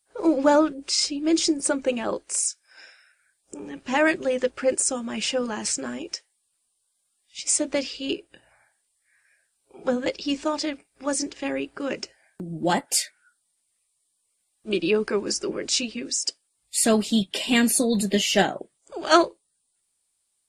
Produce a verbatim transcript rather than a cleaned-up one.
Well, she mentioned something else. Apparently the prince saw my show last night. She said that he... well, that he thought it wasn't very good. What? Mediocre was the word she used. So he cancelled the show? Well,